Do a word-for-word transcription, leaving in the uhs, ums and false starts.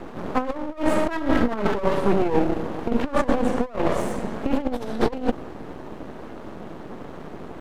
I always thank my God for you, because of his grace, given you